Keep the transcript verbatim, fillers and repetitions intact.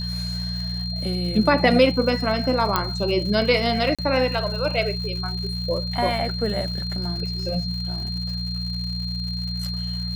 E... infatti a me il problema è solamente la pancia, che non, re- non riesco ad averla come vorrei perché mangio sporco. Eh, quello è perché mangio sicuramente.